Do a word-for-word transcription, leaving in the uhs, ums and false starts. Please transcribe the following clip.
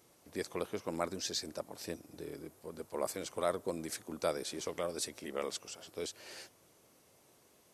diez colegios con más de un sesenta por ciento de, de, de población escolar con dificultades y eso, claro, desequilibra las cosas. Entonces,